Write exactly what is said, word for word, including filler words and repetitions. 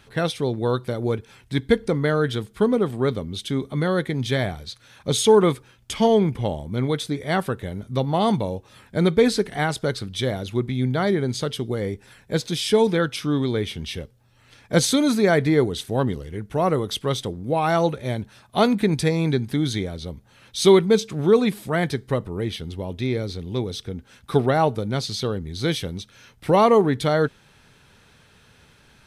orchestral work that would depict the marriage of primitive rhythms to American jazz, a sort of tone poem in which the African, the mambo, and the basic aspects of jazz would be united in such a way as to show their true relationship. As soon as the idea was formulated, Prado expressed a wild and uncontained enthusiasm. So amidst really frantic preparations, while Diaz and Lewis corralled the necessary musicians, Prado retired